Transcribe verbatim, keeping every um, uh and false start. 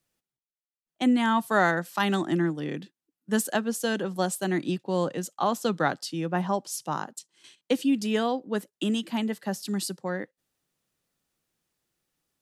And now for our final interlude. This episode of Less Than or Equal is also brought to you by HelpSpot. If you deal with any kind of customer support,